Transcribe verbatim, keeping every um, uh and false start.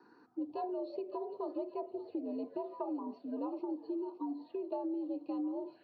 Le tableau ci-contre récapitule les performances de l'Argentine en Sudamericano